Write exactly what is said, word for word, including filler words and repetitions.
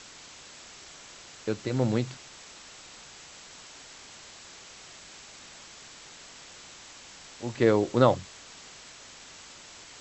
Eu temo muito. O que eu. Não.